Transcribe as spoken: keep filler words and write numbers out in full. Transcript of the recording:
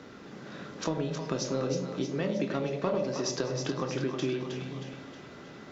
For me, personally, it meant becoming part of the system to contribute to it.